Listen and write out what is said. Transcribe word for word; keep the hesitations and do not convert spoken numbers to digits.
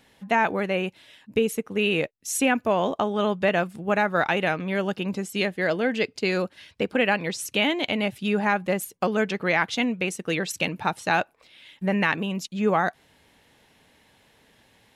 that where they basically sample a little bit of whatever item you're looking to see if you're allergic to. They put it on your skin. And if you have this allergic reaction, basically your skin puffs up, then that means you are